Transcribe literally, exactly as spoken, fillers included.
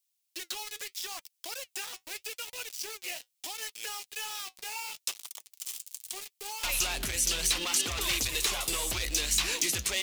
You're going to be shot. Put it down. We do not want to shoot you. Put it down now. Now. Put it down. It's like Christmas. The mask on leaving the trap. No witness. Used to pray.